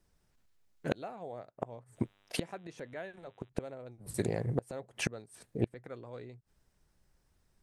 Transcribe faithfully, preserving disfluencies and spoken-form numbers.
لا هو هو في حد يشجعني، انا كنت انا بنزل يعني، بس انا ما كنتش بنزل. الفكره اللي هو ايه،